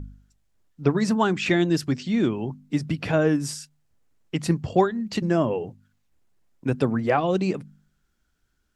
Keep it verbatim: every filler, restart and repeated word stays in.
The reason why I'm sharing this with you is because it's important to know that the reality of